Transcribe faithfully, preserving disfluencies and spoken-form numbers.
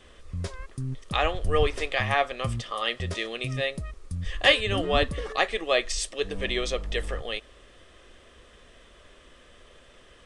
I don't really think I have enough time to do anything. Hey, you know what? I could, like, split the videos up differently.